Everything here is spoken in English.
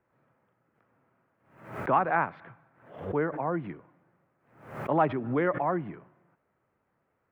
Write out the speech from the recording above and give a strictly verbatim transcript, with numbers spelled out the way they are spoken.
God asked, where are you? Elijah, where are you?